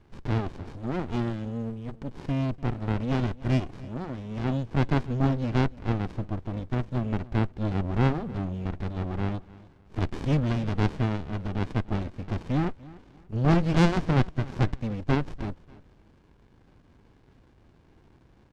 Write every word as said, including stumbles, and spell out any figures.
No? I jo potser parlaria de tres. No? Hi ha un pecat molt lligat a les oportunitats del mercat laboral, d'un mercat laboral flexible i de baixa qualificació, molt lligades a les activitats